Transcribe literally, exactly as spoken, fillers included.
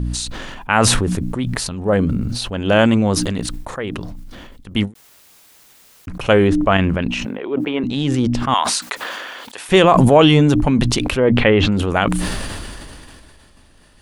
as with the Greeks and Romans, when learning was in its cradle, to be clothed by invention. It would be an easy task to fill up volumes upon particular occasions without